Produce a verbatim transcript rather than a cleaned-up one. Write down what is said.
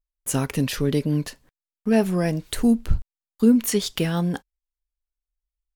sagt entschuldigend: »Reverend Toop rühmt sich gern